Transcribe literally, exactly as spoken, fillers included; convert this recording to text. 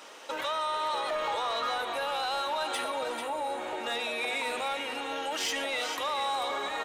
وغدا وجهه نيرا مشرقا